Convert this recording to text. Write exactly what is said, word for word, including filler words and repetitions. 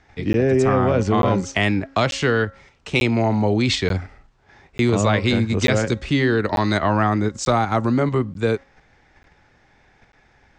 Yeah, at the time. yeah, it was. It um, was. And Usher came on Moesha. He was oh, like okay. he That's guest right. appeared on the around it. So I, I remember that